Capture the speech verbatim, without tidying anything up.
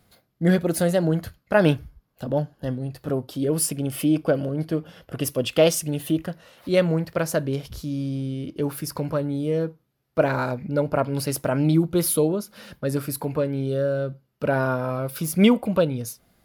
Mil reproduções é muito pra mim, tá bom? É muito para o que eu significo, é muito para o que esse podcast significa, e é muito pra saber que eu fiz companhia pra, não pra, não sei se pra mil pessoas, mas eu fiz companhia pra, fiz mil companhias.